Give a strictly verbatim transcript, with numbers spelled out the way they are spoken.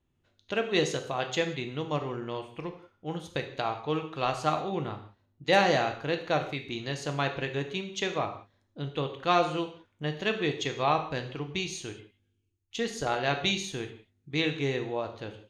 Trebuie să facem din numărul nostru un spectacol clasa unu. De aia cred că ar fi bine să mai pregătim ceva. În tot cazul, ne trebuie ceva pentru bisuri. Ce să alea bisuri? Bilgewater.